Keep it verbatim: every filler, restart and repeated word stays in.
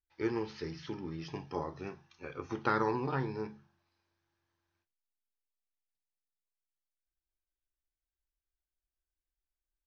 Eu não sei se o Luís não pode uh, votar online.